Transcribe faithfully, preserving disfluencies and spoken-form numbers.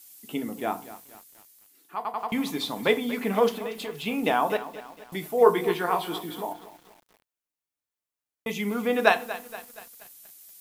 the kingdom of God. How, how do you use this home? Maybe you can host an H F G now that before because your house was too small. As you move into that